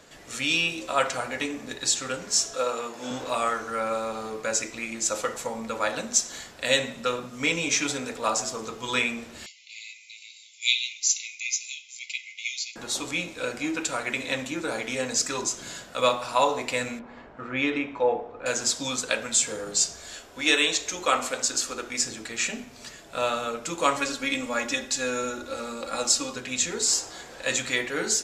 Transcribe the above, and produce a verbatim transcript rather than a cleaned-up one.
We are targeting the students uh, who are uh, basically suffered from the violence and the many issues in the classes of the bullying. So we uh, give the targeting and give the idea and skills about how they can really cope as a school's administrators. We arranged two conferences for the peace education. Uh, two conferences we invited uh, uh, also the teachers, educators.